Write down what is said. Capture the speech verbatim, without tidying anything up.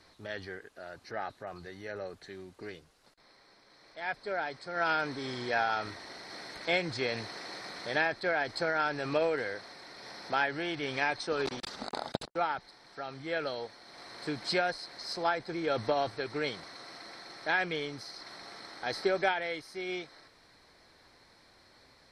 measure uh, drop from the yellow to green. After I turn on the um, engine and after I turn on the motor, my reading actually dropped from yellow to just slightly above the green. That means I still got A C,